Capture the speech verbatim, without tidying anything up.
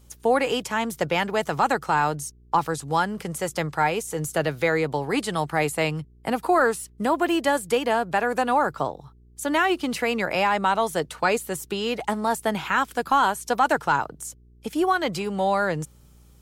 four to eight times the bandwidth of other clouds, offers one consistent price instead of variable regional pricing, and of course, nobody does data better than Oracle. So now you can train your A I models at twice the speed and less than half the cost of other clouds. If you want to do more and